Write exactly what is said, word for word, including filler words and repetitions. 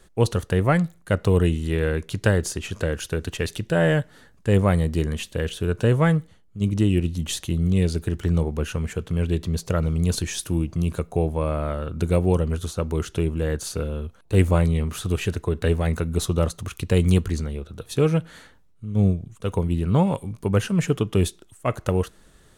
Остров Тайвань, который китайцы считают, что это часть Китая, Тайвань отдельно считает, что это Тайвань, нигде юридически не закреплено, по большому счету, между этими странами не существует никакого договора между собой, что является Тайванем, что вообще такое Тайвань как государство, потому что Китай не признает это все же, ну, в таком виде. Но, по большому счету, то есть факт того, что